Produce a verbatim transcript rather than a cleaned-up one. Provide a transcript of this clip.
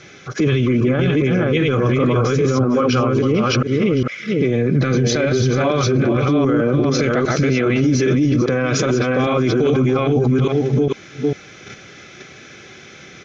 assez régulière. Et on va commencer au mois de janvier. Et dans une salle de sport, où c'est parti, il y a un lit dans la salle de sport, des cours de bureau,